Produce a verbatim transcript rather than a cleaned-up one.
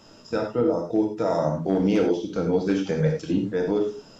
Se află la cota o mie o sută nouăzeci de metri, pe